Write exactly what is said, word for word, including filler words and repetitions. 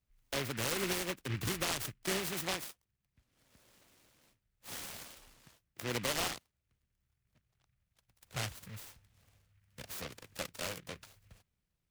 over de hele wereld een driedaagse cursus was. Voor de Bella. Ja, sorry, dat, dat, dat,